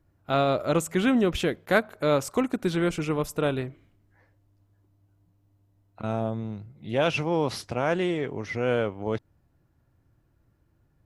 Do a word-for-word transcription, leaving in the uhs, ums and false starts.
А, расскажи мне вообще, как, а, сколько ты живешь уже в Австралии? Ам, Я живу в Австралии уже восемь.